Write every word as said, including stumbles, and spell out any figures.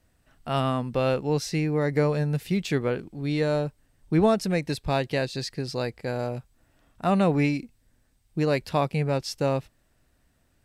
Um, but we'll see where I go in the future. But we uh we want to make this podcast just because, like, uh I don't know, we we like talking about stuff.